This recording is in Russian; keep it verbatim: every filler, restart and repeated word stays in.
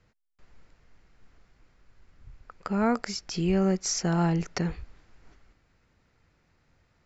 как сделать сальто